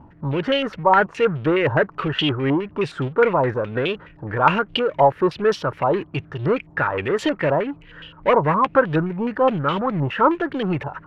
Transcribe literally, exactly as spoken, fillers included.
मुझे इस बात से बेहद खुशी हुई कि सुपरवाइजर ने ग्राहक के ऑफिस में सफाई इतने कायदे से कराई और वहाँ पर गंदगी का नामो निशान तक नहीं था।